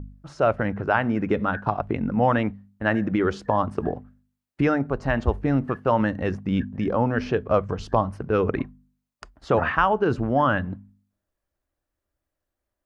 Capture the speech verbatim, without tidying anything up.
suffering because I need to get my coffee in the morning and I need to be responsible. Feeling potential, feeling fulfillment is the, the ownership of responsibility. So how does one